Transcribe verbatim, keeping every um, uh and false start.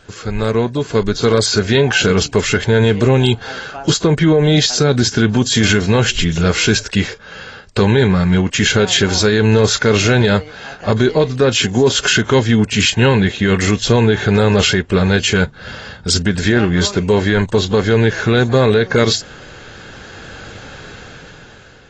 narodów, aby coraz większe rozpowszechnianie broni ustąpiło miejsca dystrybucji żywności dla wszystkich. To my mamy uciszać wzajemne oskarżenia, aby oddać głos krzykowi uciśnionych i odrzuconych na naszej planecie. Zbyt wielu jest bowiem pozbawionych chleba, lekarstw,